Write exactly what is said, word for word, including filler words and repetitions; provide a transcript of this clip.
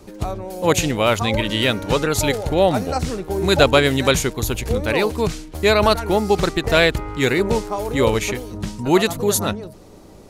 Очень важный ингредиент водоросли – комбу. Мы добавим небольшой кусочек на тарелку, и аромат комбу пропитает и рыбу, и овощи. Будет вкусно!